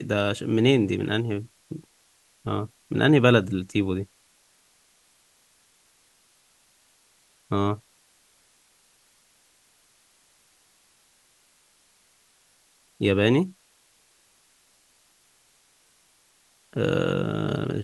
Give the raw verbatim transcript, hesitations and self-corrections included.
ده ش- منين دي، من انهي؟ اه، من انهي بلد التيبو دي؟ اه. ياباني. آه